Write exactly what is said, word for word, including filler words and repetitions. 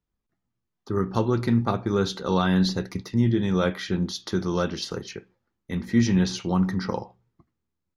The Republican Populist Alliance had continued in elections to the legislature, and Fusionists won control.